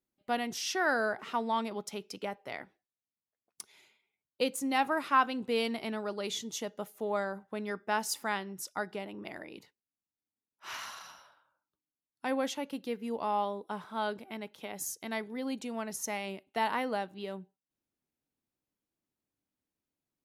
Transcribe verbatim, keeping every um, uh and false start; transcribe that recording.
but unsure how long it will take to get there. It's never having been in a relationship before when your best friends are getting married. I wish I could give you all a hug and a kiss, and I really do want to say that I love you.